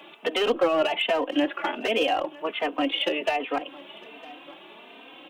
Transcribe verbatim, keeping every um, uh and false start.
the doodle girl that I show in this current video, which I'm going to show you guys right